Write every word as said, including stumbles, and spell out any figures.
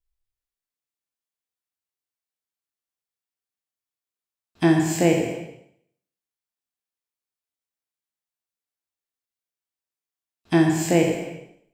Un fait. Un fait.